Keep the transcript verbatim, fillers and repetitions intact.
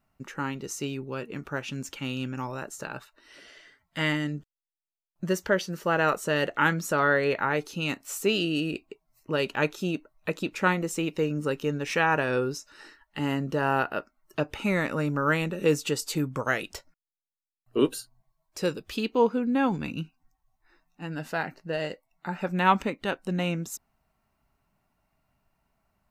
trying to see what impressions came and all that stuff. And this person flat out said, I'm sorry, I can't see, like, I keep, I keep trying to see things like in the shadows, and uh, apparently Miranda is just too bright. Oops. To the people who know me, and the fact that I have now picked up the names